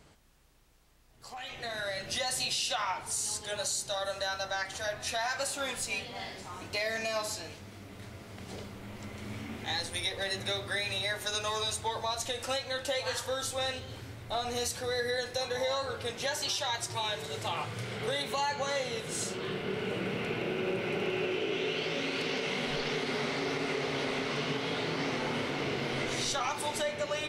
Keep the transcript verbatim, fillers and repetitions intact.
Kleitner and Jesse Schatz gonna start them down the backstretch. Travis Runcie, Darren Nelson. As we get ready to go green here for the Northern Sport Mods, can Kleitner take his first win on his career here in Thunderhill, or can Jesse Schatz climb to the top? Green flag waves. Schatz will take the lead.